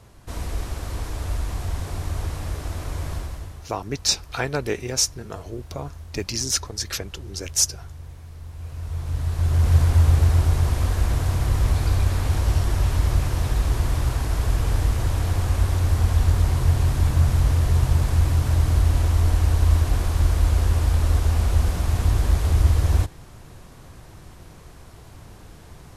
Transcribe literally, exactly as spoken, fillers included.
War mit einer der ersten in Europa, der dieses konsequent umsetzte.